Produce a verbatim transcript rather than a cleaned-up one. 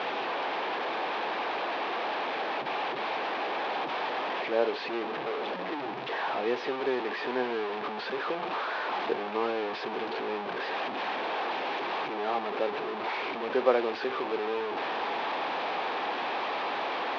Claro, sí. Había siempre elecciones de consejo, pero no de centro de estudiantes. Y me vas a matar, pero voté para consejo, pero no...